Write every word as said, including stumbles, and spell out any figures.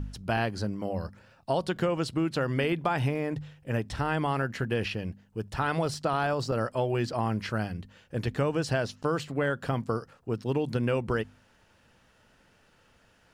bags, and more. Alta-Covas boots are made by hand in a time-honored tradition with timeless styles that are always on trend. And Tecovas has first wear comfort with little to no break.